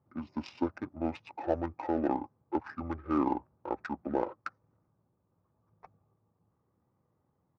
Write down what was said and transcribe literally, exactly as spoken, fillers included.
is the second most common color of human hair after black.